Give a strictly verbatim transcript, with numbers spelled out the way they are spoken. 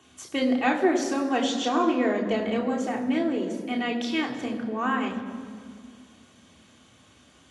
It's been ever so much jollier than it was at Milly's, and I can't think why.